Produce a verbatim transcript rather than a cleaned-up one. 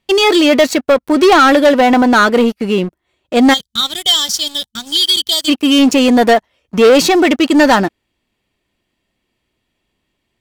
Senior leadership പുതിയ ആളുകൾ വേണമെന്ന് ആഗ്രഹിക്കുകയും എന്നാൽ അവരുടെ ആശയങ്ങൾ അംഗീകരിക്കാതിരിക്കുകയും ചെയ്യുന്നത് ദേഷ്യം പിടിപ്പിക്കുന്നതാണ്.